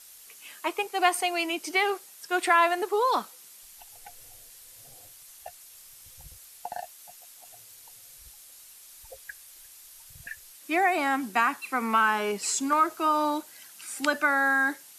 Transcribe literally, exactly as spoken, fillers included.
I think the best thing we need to do is go try him in the pool. Here I am back from my snorkel, flipper,